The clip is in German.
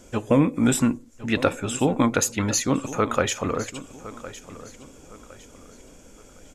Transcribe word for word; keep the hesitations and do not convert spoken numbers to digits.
müssen wir dafür sorgen, dass die Mission erfolgreich verläuft.